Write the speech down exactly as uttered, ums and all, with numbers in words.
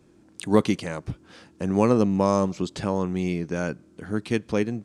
rookie camp, and one of the moms was telling me that her kid played in